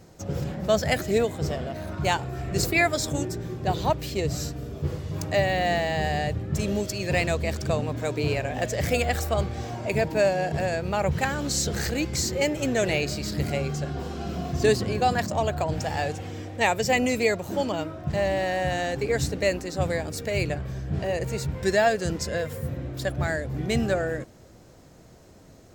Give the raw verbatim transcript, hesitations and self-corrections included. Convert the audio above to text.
Het was echt heel gezellig. Ja, de sfeer was goed. De hapjes, uh, die moet iedereen ook echt komen proberen. Het ging echt van, ik heb uh, uh, Marokkaans, Grieks en Indonesisch gegeten. Dus je kan echt alle kanten uit. Nou ja, we zijn nu weer begonnen. Uh, de eerste band is alweer aan het spelen. Uh, het is beduidend, uh, zeg maar, minder